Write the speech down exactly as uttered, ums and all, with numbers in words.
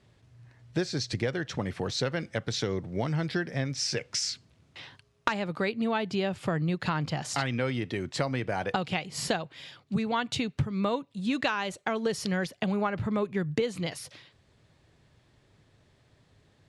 This is Together twenty-four seven, episode one hundred six. I have a great new idea for a new contest. I know you do. Tell me about it. Okay, so we want to promote you guys, our listeners, and we want to promote your business.